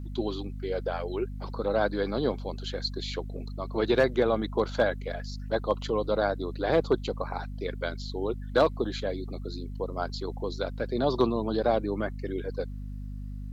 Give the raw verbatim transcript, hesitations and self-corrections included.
utózunk például, akkor a rádió egy nagyon fontos eszköz sokunknak. Vagy reggel, amikor felkelsz, bekapcsolod a rádiót, lehet, hogy csak a háttérben szól, de akkor is eljutnak az információk hozzá. Tehát én azt gondolom, hogy a rádió megkerülhetetlen.